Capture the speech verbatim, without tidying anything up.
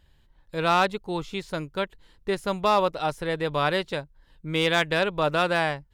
राजकोशी संकट ते संभावत असरै दे बारे च मेरा डर बधा दा ऐ।